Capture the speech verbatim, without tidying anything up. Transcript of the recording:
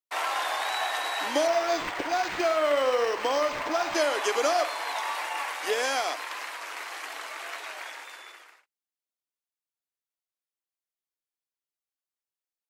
Morris Pleasure! Morris Pleasure! Give it up! Yeah!